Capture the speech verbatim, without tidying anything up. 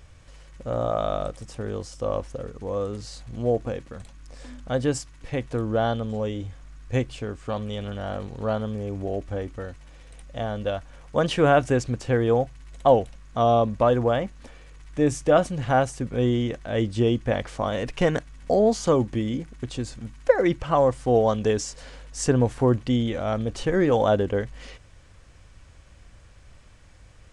uh, tutorial stuff. There it was, wallpaper. I just picked a randomly picture from the internet, randomly wallpaper, and uh, once you have this material, oh, uh, by the way, this doesn't have to be a JPEG file. It can also be, which is very powerful on this Cinema four D uh, material editor,